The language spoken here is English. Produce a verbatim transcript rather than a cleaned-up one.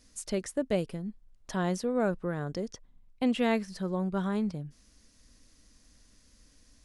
takes the bacon, ties a rope around it, and drags it along behind him.